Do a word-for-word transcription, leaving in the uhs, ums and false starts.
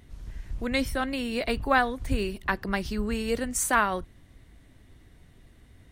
Wnaethon ni ei gweld hi ac mae hi wir yn sâl.